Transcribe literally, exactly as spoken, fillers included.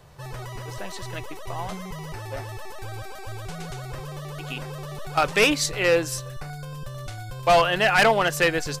This thing's just gonna keep falling. There. Uh, base is... Well, and I don't want to say this is